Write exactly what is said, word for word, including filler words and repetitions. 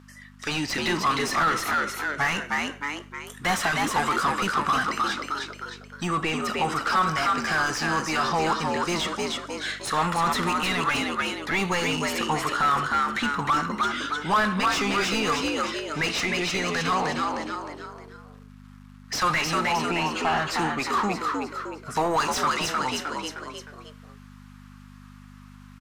for you to do on this earth, right? That's how you overcome people bondage. You will be able to overcome that because you will be a whole individual. So I'm going to reiterate three ways to overcome people bondage. One, make sure you're healed. Make sure you're healed and whole, so that you won't be trying to recruit voids from people.